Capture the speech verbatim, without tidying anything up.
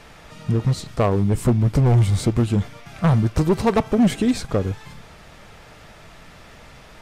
Eu consegui... Tá, ele foi muito longe, não sei porquê. Ah, mas tá do outro lado da ponte, que isso, cara?